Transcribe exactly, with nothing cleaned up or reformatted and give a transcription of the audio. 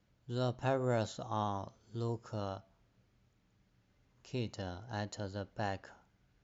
The parents are located at the back.